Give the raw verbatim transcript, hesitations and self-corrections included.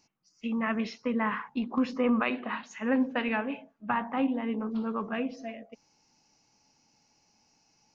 Zeina bestela ikusten baita, zalantzarik gabe, batailaren ondoko paisaiatik.